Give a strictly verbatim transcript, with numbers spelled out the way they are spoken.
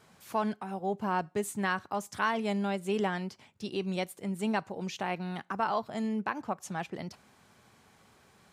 Von Europa bis nach Australien, Neuseeland, die eben jetzt in Singapur umsteigen, aber auch in Bangkok zum Beispiel in